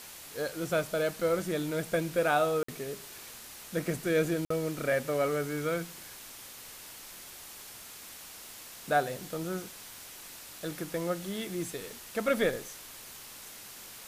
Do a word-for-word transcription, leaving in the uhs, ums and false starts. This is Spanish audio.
Eh, o sea, estaría peor si él no está enterado de que, de que estoy haciendo un reto o algo así, ¿sabes? Dale, entonces, el que tengo aquí dice, ¿qué prefieres?